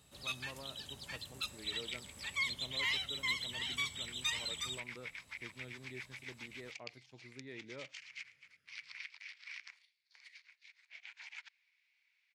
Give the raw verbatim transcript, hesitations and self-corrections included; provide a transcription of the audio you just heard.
Bana çok saçmalık gibi geliyor. O yüzden insanlara katılıyorum. İnsanlar bilinçlendi, insanlar akıllandı. Teknolojinin gelişmesiyle bilgi artık çok hızlı yayılıyor.